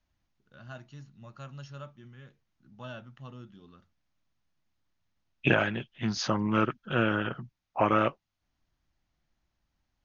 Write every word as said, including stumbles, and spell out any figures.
Herkes makarna şarap yemeye baya bir para ödüyorlar. Yani insanlar e, para